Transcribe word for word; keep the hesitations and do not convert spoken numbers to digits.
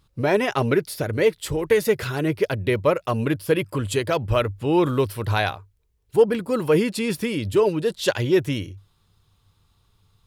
میں نے امرتسر میں ایک چھوٹے سے کھانے کے اڈے پر امرتسری کلچے کا بھرپور لطف اٹھایا۔ وہ بالکل وہی چیز تھی جو مجھے چاہیے تھی۔